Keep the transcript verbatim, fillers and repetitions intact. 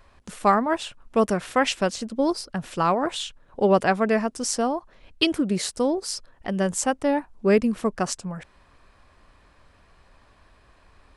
The farmers brought their fresh vegetables and flowers, or whatever they had to sell, into these stalls and then sat there waiting for customers.